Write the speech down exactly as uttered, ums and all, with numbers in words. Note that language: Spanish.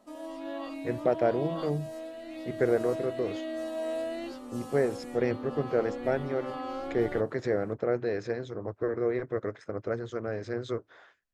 empatar uno y perder los otros dos. Y pues, por ejemplo, contra el Espanyol, que creo que se van otra vez de descenso, no me acuerdo bien, pero creo que están otra vez en zona de descenso.